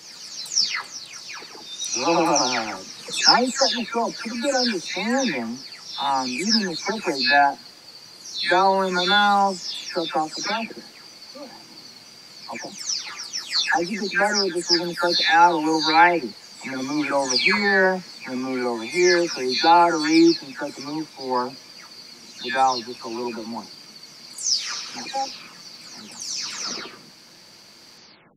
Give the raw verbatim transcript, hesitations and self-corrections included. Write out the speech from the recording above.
Good. I set myself pretty good understanding. Um, eating the quicker, that bell in my mouth shuts off the pressure. Good. Okay. As you get better with this, we're going to start to add a little variety. I'm going to move it over here. I'm going to move it over here. So you got to reach and start to move forward. The valve just a little bit more. Okay.